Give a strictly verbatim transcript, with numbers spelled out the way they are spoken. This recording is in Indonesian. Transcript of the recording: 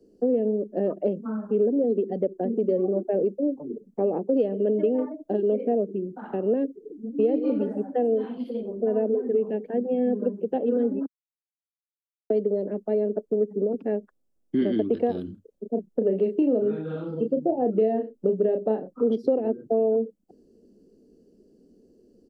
yang uh, eh film yang diadaptasi dari novel itu kalau aku ya mending uh, novel sih, karena dia lebih detail cara menceritakannya, terus kita imajinasi sesuai dengan apa yang tertulis di novel. Nah, ketika betul. sebagai film itu tuh ada beberapa unsur atau